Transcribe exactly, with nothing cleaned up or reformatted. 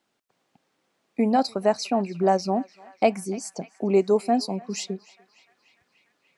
Une autre version du blason existe où les dauphins sont couchés.